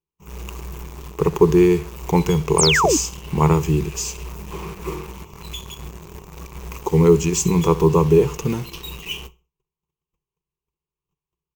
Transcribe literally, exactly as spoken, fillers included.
para poder contemplar essas maravilhas. Como eu disse, não está todo aberto, né?